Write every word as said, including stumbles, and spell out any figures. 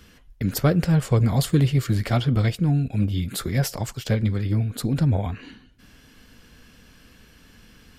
Im zweiten Teil folgen ausführliche physikalische Berechnungen, um die zuerst aufgestellten Überlegungen zu untermauern.